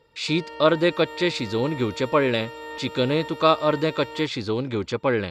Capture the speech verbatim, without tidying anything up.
शीत अर्दें कच्चें शिजोवन घेवचें पडलें चिकनय तुका अर्दें कच्चें शिजोवन घेवचें पडलें.